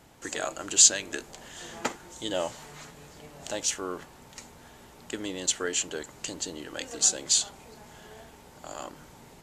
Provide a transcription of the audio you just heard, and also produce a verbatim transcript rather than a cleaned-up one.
freak out. I'm just saying that, you know, thanks for giving me the inspiration to continue to make these things. Um,